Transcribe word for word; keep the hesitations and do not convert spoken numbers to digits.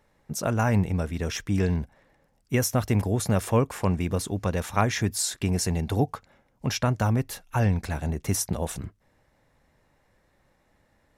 ganz allein immer wieder spielen. Erst nach dem großen Erfolg von Webers Oper Der Freischütz ging es in den Druck und stand damit allen Klarinettisten offen.